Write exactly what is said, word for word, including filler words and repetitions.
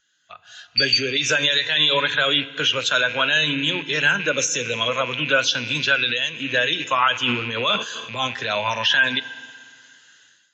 بە گوێرەی زانیاریەکانی ئەو ڕێکخراوی پشت بە چالاکوانانی نێو ئێران دەبەستێت لە ماوەی ڕابردوودا چەندین جار لەلایەن ئیدارەی ئیطاعاتی ورمێوە بانکراوە هەڕەشان